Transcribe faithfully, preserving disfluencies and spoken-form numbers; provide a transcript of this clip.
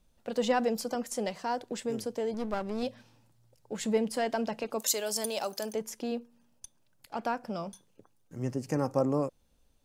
Protože já vím, co tam chci nechat, už vím, co ty lidi baví, už vím, co je tam tak jako přirozený, autentický a tak, no. Mě teďka napadlo,